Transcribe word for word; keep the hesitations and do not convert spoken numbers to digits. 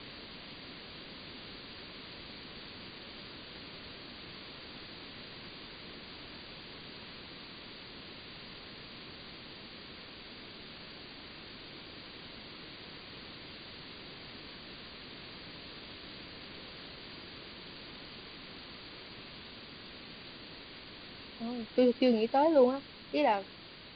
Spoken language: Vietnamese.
Ồ, tôi chưa nghĩ tới luôn á. Ý là